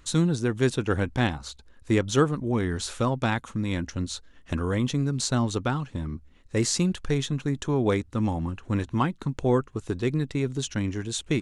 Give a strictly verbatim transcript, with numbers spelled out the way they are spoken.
Soon as their visitor had passed, the observant warriors fell back from the entrance, and arranging themselves about him, they seemed patiently to await the moment when it might comport with the dignity of the stranger to speak.